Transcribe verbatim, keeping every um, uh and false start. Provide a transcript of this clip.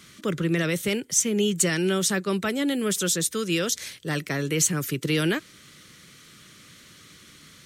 Por primera vez en Senilla. Nos acompañan en nuestros estudios la alcaldesa anfitriona,